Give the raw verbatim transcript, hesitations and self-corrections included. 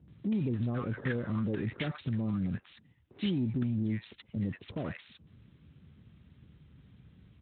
E does not occur on the exact moment, E being used in its place.